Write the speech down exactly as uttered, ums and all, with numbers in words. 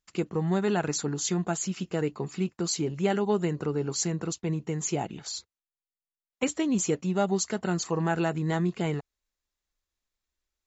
que promueve la resolución pacífica de conflictos y el diálogo dentro de los centros penitenciarios. Esta iniciativa busca transformar la dinámica en